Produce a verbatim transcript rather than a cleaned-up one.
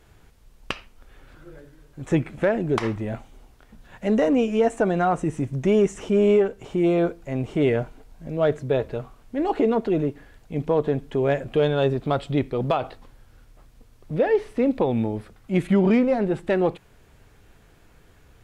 It's a very good idea. And then he, he has some analysis if this here, here, and here, and why it's better. I mean, okay, not really important to, uh, to analyze it much deeper, but very simple move if you really understand what